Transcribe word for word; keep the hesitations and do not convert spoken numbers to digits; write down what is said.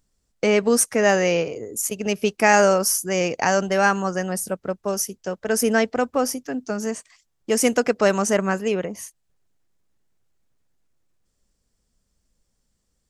eh, búsqueda de significados de a dónde vamos, de nuestro propósito. Pero si no hay propósito, entonces yo siento que podemos ser más libres.